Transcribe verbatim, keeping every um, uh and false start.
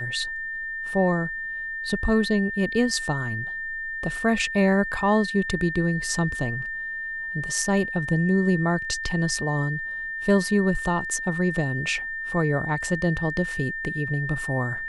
For, supposing it is fine, the fresh air calls you to be doing something, and the sight of the newly marked tennis lawn fills you with thoughts of revenge for your accidental defeat the evening before.